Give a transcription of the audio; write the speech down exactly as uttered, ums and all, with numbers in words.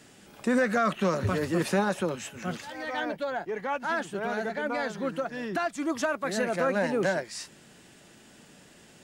Τι δεν κάνω τώρα, ευθερά στο σου. Τι να κάνουμε τώρα. Άστο τώρα, θα κάνουμε μια σκούρτο. Τάτσι λίγους άρπαξε να το έχει τελείωσει.